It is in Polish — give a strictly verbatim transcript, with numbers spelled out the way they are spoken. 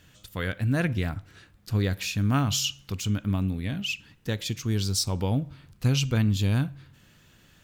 Twoja energia, to jak się masz, to czym emanujesz, to jak się czujesz ze sobą, też będzie